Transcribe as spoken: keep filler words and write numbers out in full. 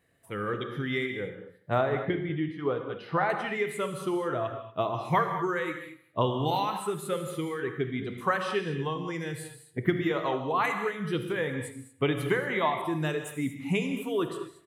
or the Creator. Uh, it could be due to a, a tragedy of some sort, a, a heartbreak, a loss of some sort. It could be depression and loneliness. It could be a, a wide range of things, but it's very often that it's the painful experience